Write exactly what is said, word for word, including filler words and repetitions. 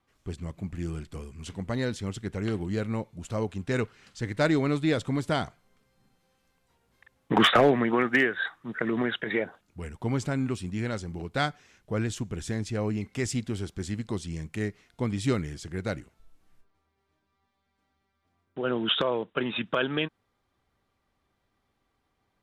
pues no ha cumplido del todo. Nos acompaña el señor secretario de Gobierno, Gustavo Quintero. Secretario, buenos días, ¿cómo está? Gustavo, muy buenos días, un saludo muy especial. Bueno, ¿cómo están los indígenas en Bogotá? ¿Cuál es su presencia hoy? ¿En qué sitios específicos y en qué condiciones, secretario? Bueno, Gustavo, principalmente